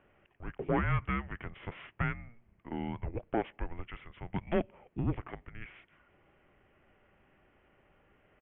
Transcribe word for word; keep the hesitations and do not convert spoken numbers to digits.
require them, we can suspend uh, the work pass privileges and so on, but not all the companies